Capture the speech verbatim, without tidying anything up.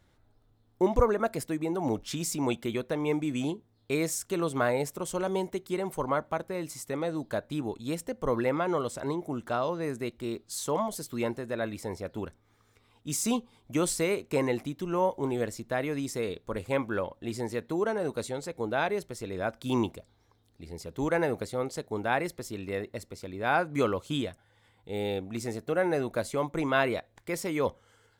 Un problema que estoy viendo muchísimo y que yo también viví es que los maestros solamente quieren formar parte del sistema educativo, y este problema nos los han inculcado desde que somos estudiantes de la licenciatura. Y sí, yo sé que en el título universitario dice, por ejemplo, licenciatura en educación secundaria, especialidad química, licenciatura en educación secundaria, especialidad, especialidad biología, eh, licenciatura en educación primaria, qué sé yo.